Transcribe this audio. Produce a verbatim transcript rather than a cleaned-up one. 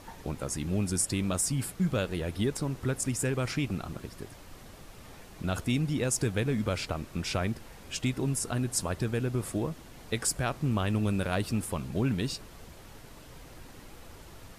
und das Immunsystem massiv überreagiert und plötzlich selber Schäden anrichtet. Nachdem die erste Welle überstanden scheint, steht uns eine zweite Welle bevor? Expertenmeinungen reichen von mulmig